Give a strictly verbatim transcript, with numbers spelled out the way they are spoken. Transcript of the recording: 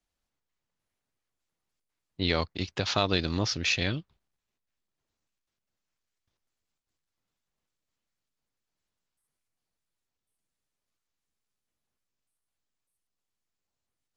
Yok, ilk defa duydum. Nasıl bir şey o?